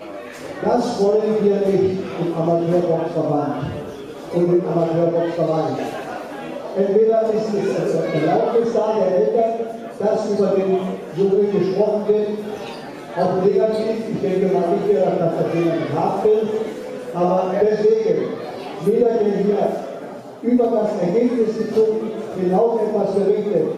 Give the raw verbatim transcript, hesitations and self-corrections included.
Das wollen wir nicht im Amateurboxverband und im Amateurboxverein. Entweder ist es Erlaubnis da der Eltern, dass über den Jungen gesprochen wird, auch negativ. Ich denke mal nicht, wer das Trainer nicht haben will. Aber deswegen, jeder, der hier über das Ergebnis gezogen hinaus etwas berichtet,